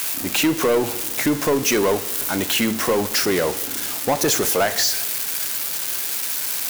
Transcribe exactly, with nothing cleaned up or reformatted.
The Q Pro, Q Pro Duo and the Q Pro Trio. What this reflects